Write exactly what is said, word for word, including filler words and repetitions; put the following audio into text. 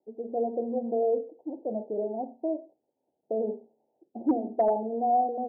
Yo solo tengo un bebé que como que no quiere más, pues, pues para mí no, no